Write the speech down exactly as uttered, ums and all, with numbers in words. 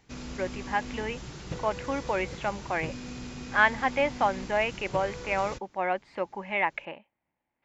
প্ৰতিভাক লৈ কঠোৰ পৰিশ্ৰম কৰে, আনহাতে সঞ্জয়ে কেৱল তেওঁৰ ওপৰত চকুহে ৰাখে।